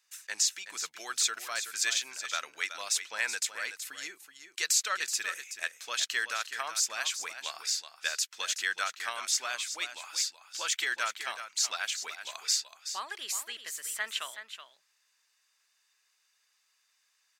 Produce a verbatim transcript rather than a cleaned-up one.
and speak with a board-certified physician about a weight loss plan that's right for you. Get started today at plushcare.com slash weight loss. That's plushcare.com slash weight loss. plushcare.com slash weight loss. Quality sleep is essential.